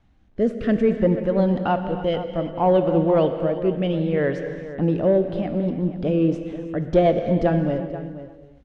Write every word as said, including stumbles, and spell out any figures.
This country's been filling up with it from all over the world for a good many years, and the old camp meeting days are dead and done with.